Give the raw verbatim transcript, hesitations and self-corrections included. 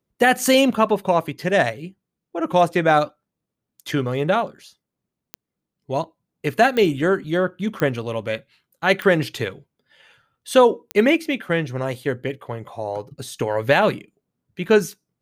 That same cup of coffee today would have cost you about two million dollars. Well, if that made your, your, you cringe a little bit, I cringe too. So it makes me cringe when I hear Bitcoin called a store of value, because